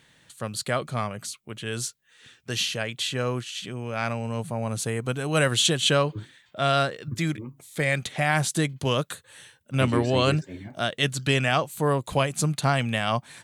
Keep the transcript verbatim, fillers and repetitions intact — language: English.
from Scout Comics, which is the Shite Show. I don't know if I want to say it, but whatever, shit show. Uh, dude, mm-hmm. fantastic book. Number one, uh, it's been out for quite some time now.